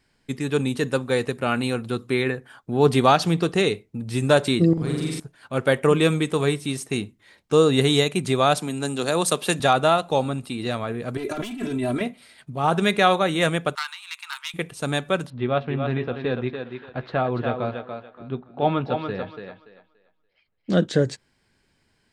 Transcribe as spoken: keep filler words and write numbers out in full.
थी, जो नीचे दब गए थे प्राणी और जो पेड़, वो जीवाश्म ही तो थे, जिंदा चीज वही हम्म। चीज। और पेट्रोलियम भी तो वही चीज थी। तो यही है कि जीवाश्म ईंधन जो है वो सबसे ज्यादा कॉमन चीज है हमारी अभी अभी की दुनिया में। बाद में क्या होगा ये हमें पता नहीं, लेकिन अभी के समय पर जीवाश्म ईंधन ही सबसे अधिक अच्छा ऊर्जा का जो कॉमन सबसे है। अच्छा अच्छा।